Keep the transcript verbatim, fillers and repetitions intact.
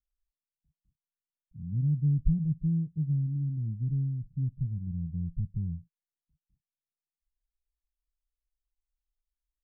Mĩrongo ĩtandatũ ũgayanio na igĩrĩ ciũkaga mĩrongo ĩtatũ.